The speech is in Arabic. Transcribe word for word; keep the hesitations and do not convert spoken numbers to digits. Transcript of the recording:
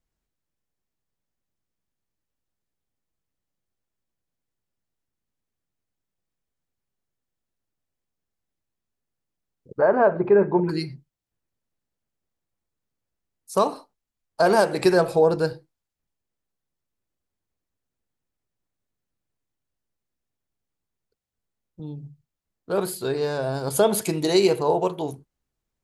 قالها قبل كده الجملة دي، صح؟ قالها قبل كده الحوار ده. مم. لا بس هي اصلا من اسكندريه، فهو برضه